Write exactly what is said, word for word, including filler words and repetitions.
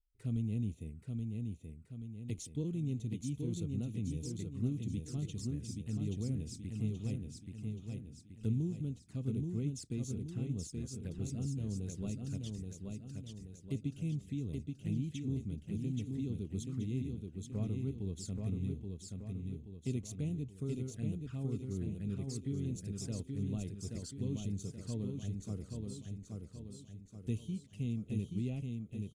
Coming anything, coming anything, coming anything, exploding into the ethers of nothingness, it grew to be consciousness, and the awareness became heightened. The movement covered a great space of timelessness that was unknown as light touched it. It became feeling, and each movement within the field it was creating brought a ripple of something new. It expanded further, and the power grew, and it experienced itself in light with explosions of color and particles. The heat came, and it reacted, and it